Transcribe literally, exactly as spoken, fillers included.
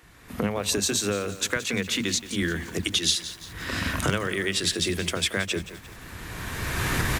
Now watch this. This is uh, scratching a cheetah's ear. It itches. I know her ear itches because he's been trying to scratch it.